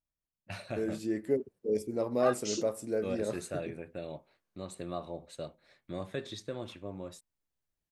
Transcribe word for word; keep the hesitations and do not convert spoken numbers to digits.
Euh, je dis, écoute, euh, c'est normal, ça fait partie de la vie, Ouais, hein. c'est ça, exactement. Non, c'est marrant, ça. Mais en fait, justement, tu vois, moi aussi.